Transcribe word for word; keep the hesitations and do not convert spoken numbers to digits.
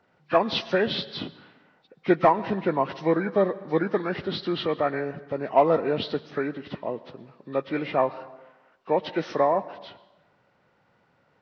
ganz fest Gedanken gemacht, worüber, worüber möchtest du so deine, deine allererste Predigt halten? Und natürlich auch Gott gefragt,